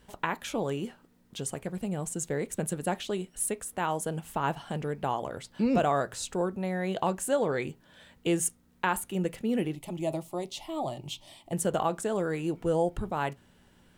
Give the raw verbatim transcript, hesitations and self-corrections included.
actually, just like everything else, is very expensive. It's actually six thousand five hundred dollars. Mm. But our extraordinary auxiliary is asking the community to come together for a challenge. And so the auxiliary will provide